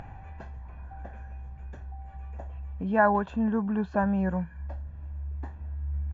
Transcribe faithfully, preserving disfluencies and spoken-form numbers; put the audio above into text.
Я очень люблю самиру.